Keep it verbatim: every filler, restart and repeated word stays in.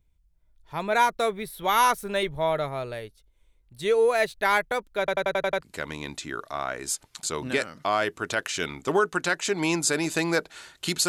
हमरा तँ विश्वास नहि भऽ रहल अछि जे ओ startup coming into your eyes. So no. Get eye protection. The word protection means anything that keeps